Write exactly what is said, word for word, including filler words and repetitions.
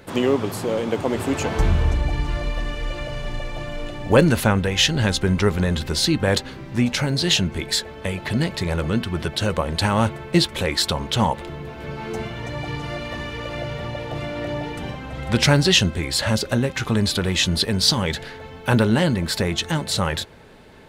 renewables uh, in the coming future. When the foundation has been driven into the seabed, the transition piece, a connecting element with the turbine tower, is placed on top. The transition piece has electrical installations inside and a landing stage outside